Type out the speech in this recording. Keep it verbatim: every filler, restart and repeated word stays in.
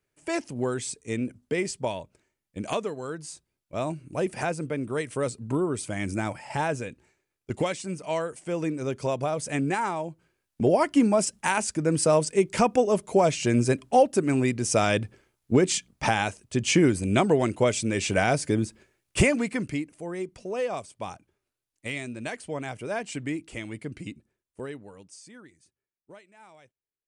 fifth worst in baseball. In other words, well, life hasn't been great for us Brewers fans now, has it? The questions are filling the clubhouse, and now Milwaukee must ask themselves a couple of questions and ultimately decide which path to choose. The number one question they should ask is, can we compete for a playoff spot? And the next one after that should be, can we compete for a World Series? Right now, I